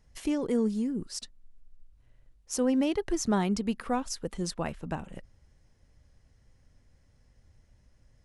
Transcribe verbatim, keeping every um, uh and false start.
feel ill-used. So he made up his mind to be cross with his wife about it.